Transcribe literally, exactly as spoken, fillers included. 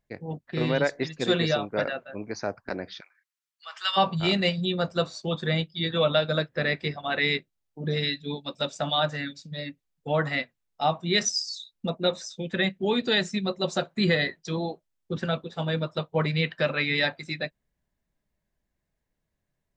ठीक है। ओके, तो मेरा इस तरीके स्पिरिचुअली से आपका उनका जाता है। उनके साथ कनेक्शन है। मतलब आप ये हाँ नहीं मतलब सोच रहे हैं कि ये जो अलग अलग तरह के हमारे पूरे जो मतलब समाज है उसमें गॉड है, आप ये स- मतलब सोच रहे हैं कोई तो ऐसी मतलब शक्ति है जो कुछ ना कुछ हमें मतलब कोऑर्डिनेट कर रही है या किसी तक